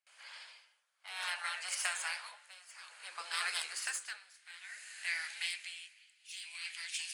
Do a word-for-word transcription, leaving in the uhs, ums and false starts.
And Randy says, I hope, I hope people navigate the systems better. There may be G Y versions